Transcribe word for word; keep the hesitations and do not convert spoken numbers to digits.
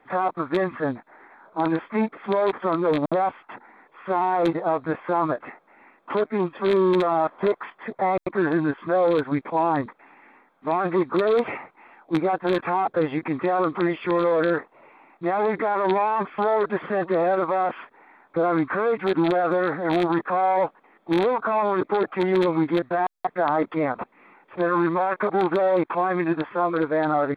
top of Vinson, on the steep slopes on the west side of the summit, clipping through uh, fixed anchors in the snow as we climbed. Vaughn did great. We got to the top, as you can tell, in pretty short order. Now we've got a long, slow descent ahead of us, but I'm encouraged with the weather, and we'll recall, we will call and report to you when we get back to high camp. It's been a remarkable day climbing to the summit of Antarctica.